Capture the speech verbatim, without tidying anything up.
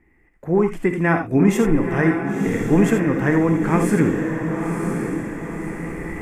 広域的なゴミ処理の対、えー、ゴミ処理の対応に関する